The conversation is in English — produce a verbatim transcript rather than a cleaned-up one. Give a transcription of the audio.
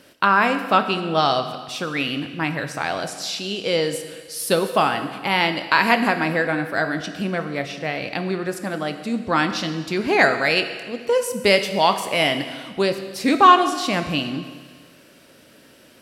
I fucking love Shireen, my hairstylist. She is so fun. And I hadn't had my hair done in forever, and she came over yesterday, and we were just gonna like do brunch and do hair, right? Well, this bitch walks in with two bottles of champagne,